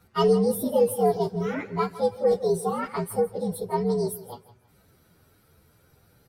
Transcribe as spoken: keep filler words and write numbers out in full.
A l'inici del seu regnar va fer fuetejar al seu principal ministre.